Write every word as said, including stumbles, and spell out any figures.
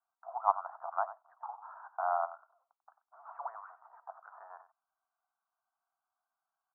programme mastermind, du coup, euh, mission et objectif, parce que c'est